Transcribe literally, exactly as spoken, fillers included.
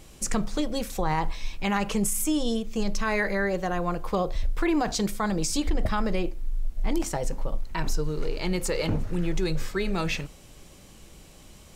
It's completely flat, and I can see the entire area that I want to quilt pretty much in front of me. So you can accommodate any size of quilt. Absolutely, and it's a, and when you're doing free motion,